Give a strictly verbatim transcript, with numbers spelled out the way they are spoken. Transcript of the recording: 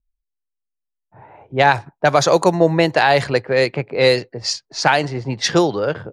Ja, daar was ook een moment eigenlijk, eh, kijk, eh, S Sainz is niet schuldig,